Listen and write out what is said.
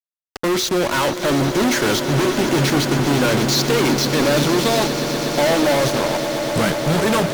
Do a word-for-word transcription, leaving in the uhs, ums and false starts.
personal outcome of interest with the interest of the United States, and as a result, all laws are wrong. Right. Well, you know,